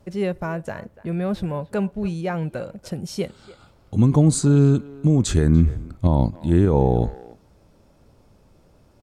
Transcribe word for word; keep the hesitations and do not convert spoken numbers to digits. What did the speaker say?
科技的发展有没有什么更不一样的呈现？我们公司目前哦也有